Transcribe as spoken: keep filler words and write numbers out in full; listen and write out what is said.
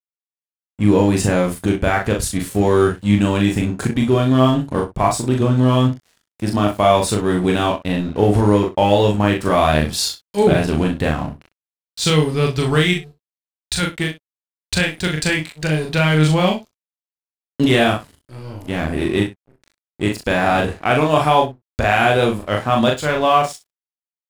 you always have good backups before you know anything could be going wrong or possibly going wrong. Because my file server went out and overwrote all of my drives oh. as it went down. So the the raid took it, take took a take that died as well. Yeah, oh. yeah, it, it it's bad. I don't know how bad of or how much I lost.